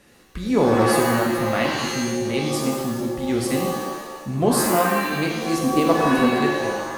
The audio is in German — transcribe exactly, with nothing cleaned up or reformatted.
Bio oder sogenannten vermeintlichen Lebensmitteln, die Bio sind, muss man mit diesem Thema konfrontiert werden.